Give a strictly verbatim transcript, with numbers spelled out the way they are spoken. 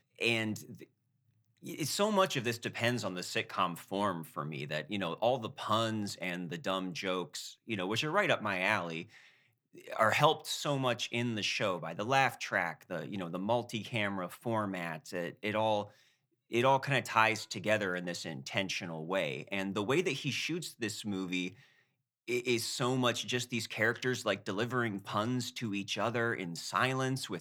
and th- it's so much of this depends on the sitcom form for me that, you know, all the puns and the dumb jokes, you know, which are right up my alley, are helped so much in the show by the laugh track, the, you know, the multi-camera format. It, it all it all kind of ties together in this intentional way. And the way that he shoots this movie i- is so much just these characters like delivering puns to each other in silence with